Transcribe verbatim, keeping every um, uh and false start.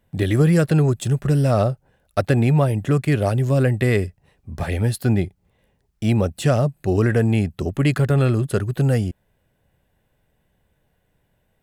Delivery అతను వచ్చినప్పుడల్లా, అతన్ని మా ఇంట్లోకి రానివ్వాలంటే భయమేస్తుంది. ఈ మధ్య బోలెడన్ని దోపిడీ ఘటనలు జరుగుతున్నాయి.